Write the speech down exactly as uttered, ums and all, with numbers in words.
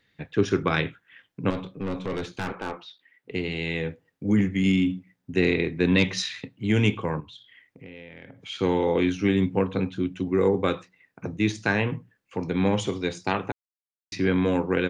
to survive. Not not all startups uh, will be the the next unicorns. Uh, so it's really important to to grow, but at this time, for the most of the startups, it's even more relevant